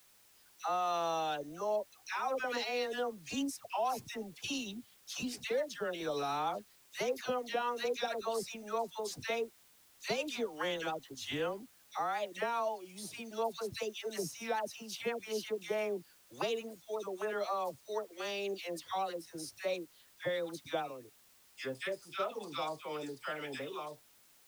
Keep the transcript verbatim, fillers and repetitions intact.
Uh, North Alabama A and M beats Austin Peay, keeps their journey alive. They come down, they got to go see Norfolk State. They get ran out the gym. All right, now you see Norfolk State in the C I T championship game, waiting for the winner of Fort Wayne and Tarleton State. Perry, what you got on it? Yeah, Texas Southern was also in this tournament. They lost